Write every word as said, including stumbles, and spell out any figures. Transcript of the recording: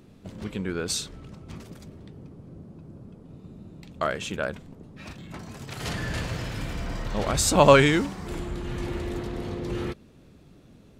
We can do this. Alright, she died. Oh, I saw you.